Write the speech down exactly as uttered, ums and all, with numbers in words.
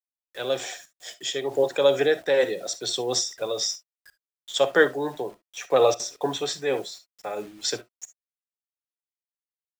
ela chega um ponto que ela vira etérea. As pessoas, elas só perguntam, tipo, elas, como se fosse Deus, sabe? Você